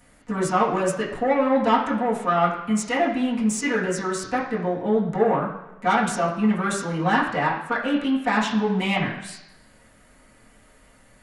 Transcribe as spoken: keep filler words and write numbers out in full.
The result was that poor old Doctor Bullfrog, instead of being considered as a respectable old bore, got himself universally laughed at for aping fashionable manners.